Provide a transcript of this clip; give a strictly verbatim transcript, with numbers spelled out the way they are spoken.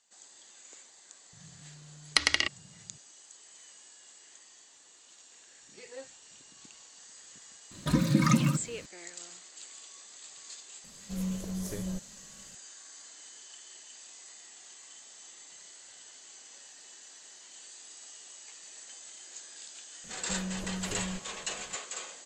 Can't see it very well. See.